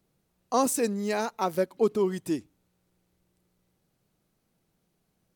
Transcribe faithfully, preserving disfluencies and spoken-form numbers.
enseigner avec autorité.